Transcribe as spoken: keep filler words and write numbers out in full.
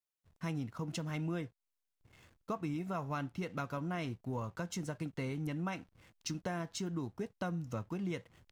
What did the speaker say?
hai nghìn không trăm hai mươi. Góp ý và hoàn thiện báo cáo này của các chuyên gia kinh tế nhấn mạnh chúng ta chưa đủ quyết tâm và quyết liệt